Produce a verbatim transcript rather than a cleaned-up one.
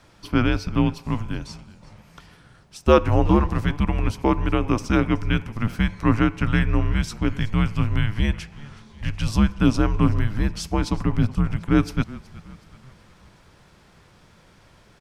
Transferência da outra providência. Estado de Rondônia, Prefeitura Municipal de Miranda da Serra, Gabinete do Prefeito, Projeto de Lei número mil e cinquenta e dois de dois mil e vinte, de dezoito de dezembro de dois mil e vinte, dispõe sobre a abertura de créditos